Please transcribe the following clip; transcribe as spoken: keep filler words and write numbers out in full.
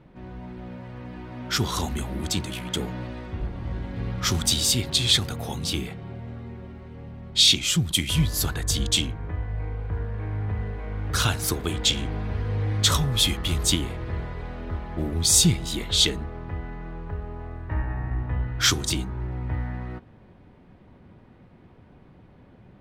说浩渺无尽的宇宙，说极限之上的狂野，是数据运算的极致。探索未知，超越边界，无限延伸。说今